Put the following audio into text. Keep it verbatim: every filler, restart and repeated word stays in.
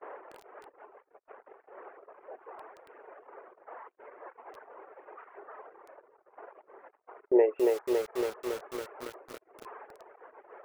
ماشي ماشي ماشي ماشي ماشي ماشي.